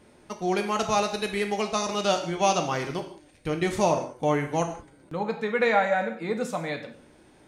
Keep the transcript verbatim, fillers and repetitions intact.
കൂളിമാട് പാലത്തിന്റെ ബീമുകൾ തകർന്നത് വിവാദമായിരുന്നു. Twenty four Kozhikode. ലോകത്തെവിടെയായാലും ഏത് സമയത്തും